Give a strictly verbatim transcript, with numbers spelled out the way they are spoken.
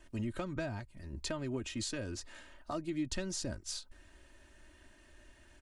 When you come back and tell me what she says, I'll give you ten cents.